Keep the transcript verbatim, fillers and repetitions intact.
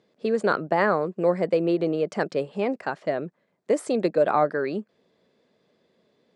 He was not bound, nor had they made any attempt to handcuff him. This seemed a good augury.